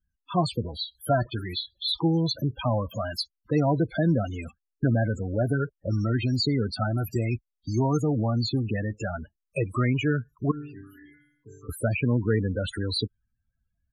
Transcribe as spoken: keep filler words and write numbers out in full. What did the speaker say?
Hospitals, factories, schools, and power plants, they all depend on you. No matter the weather, emergency, or time of day, you're the ones who get it done. At Grainger, we're professional-grade industrial support.